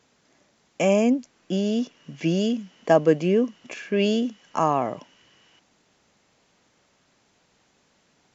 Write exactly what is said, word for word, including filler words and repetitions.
N E V W three R